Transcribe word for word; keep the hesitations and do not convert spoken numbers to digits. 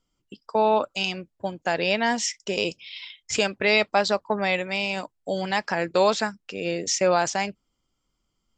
en Punta Arenas, que siempre paso a comerme una caldosa que se basa en